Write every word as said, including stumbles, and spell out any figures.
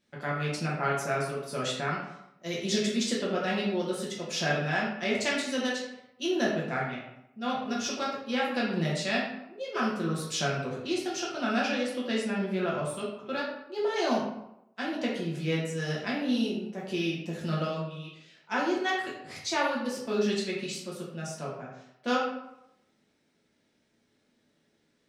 taka mieć na palcach, zrób coś tam. E, I rzeczywiście to badanie było dosyć obszerne, a ja chciałam Ci zadać inne pytanie. No, na przykład ja w gabinecie nie mam tylu sprzętów i jestem przekonana, że jest tutaj z nami wiele osób, które nie mają ani takiej wiedzy, ani takiej technologii, a jednak chciałyby spojrzeć w jakiś sposób na stopę. To